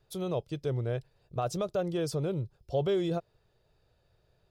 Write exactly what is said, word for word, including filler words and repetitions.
수는 없기 때문에 마지막 단계에서는 법에 의한